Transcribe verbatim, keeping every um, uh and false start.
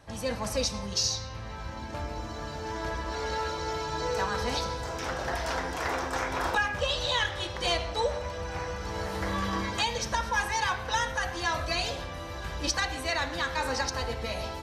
Dizer vocês Luís. Estão a ver? Para quem é arquiteto, ele está a fazer a planta de alguém e está a dizer a minha casa já está de pé.